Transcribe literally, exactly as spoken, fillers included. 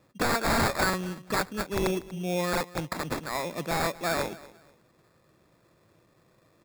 that I am definitely more intentional about, like,